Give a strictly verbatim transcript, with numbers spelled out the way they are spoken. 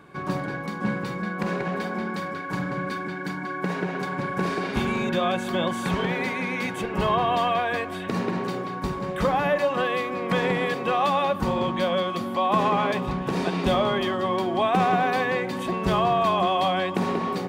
I smell sweet tonight, cradling me and I forego the fight. I know you're awake tonight.